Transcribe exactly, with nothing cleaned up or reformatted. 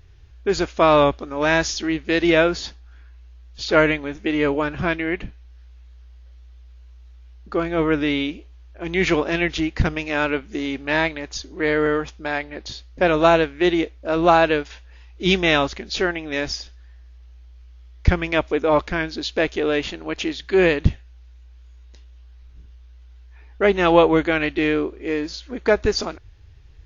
There's a follow-up on the last three videos, starting with video one hundred, going over the unusual energy coming out of the magnets, rare earth magnets. I've had a lot of video, a lot of emails concerning this, coming up with all kinds of speculation, which is good. Right now what we're going to do is, we've got this on